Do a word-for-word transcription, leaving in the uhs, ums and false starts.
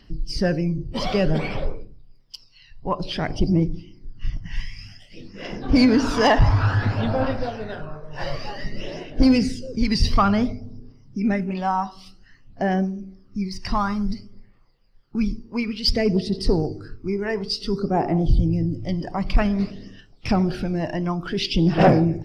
serving together. What attracted me? He was. Uh, he was. He was funny. He made me laugh. Um, he was kind. We we were just able to talk. We were able to talk about anything. And, and I came come from a, a non-Christian home,